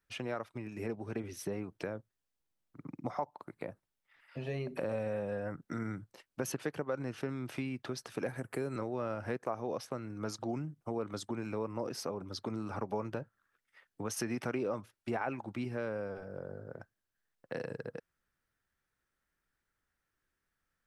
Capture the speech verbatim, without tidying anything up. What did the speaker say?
عشان يعرف مين اللي هرب وهرب ازاي وبتاع. محقق يعني. جيد. آه أمم. بس الفكرة بقى ان الفيلم فيه تويست في الاخر كده، ان هو هيطلع هو اصلا مسجون، هو المسجون اللي هو الناقص او المسجون الهربان ده. بس دي طريقة بيعالجوا بيها آه،